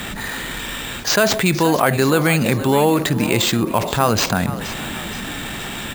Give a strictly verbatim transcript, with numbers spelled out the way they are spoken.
Such people are delivering a blow to the issue of Palestine.